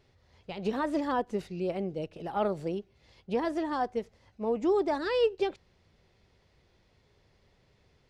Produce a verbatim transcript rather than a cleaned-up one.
يعني جهاز الهاتف اللي عندك الأرضي، جهاز الهاتف موجودة هاي الجنكشن